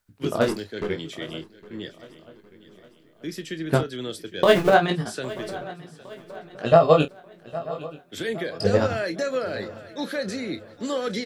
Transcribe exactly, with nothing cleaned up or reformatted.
Возрастных ограничений нет. тысяча девятьсот девяносто пятый. Санкт-Петербург. Женька, давай, давай, уходи, ноги.